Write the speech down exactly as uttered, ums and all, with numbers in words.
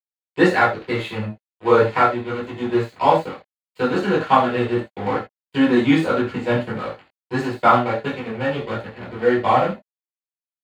this application would have the ability to do this also. So this is accommodated for through the use of the presenter mode. This is found by clicking the menu button at the very bottom.